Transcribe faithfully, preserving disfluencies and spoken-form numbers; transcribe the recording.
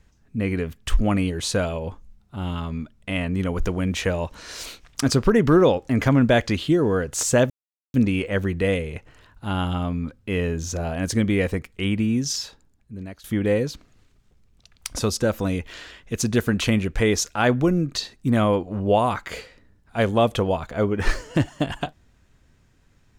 negative twenty or so. Um, and, you know, with the wind chill, it's a pretty brutal. And coming back to here where it's seventy every day, um, is, uh, and it's going to be, I think, eighties in the next few days. So it's definitely, it's a different change of pace. I wouldn't, you know, walk. I love to walk. I would,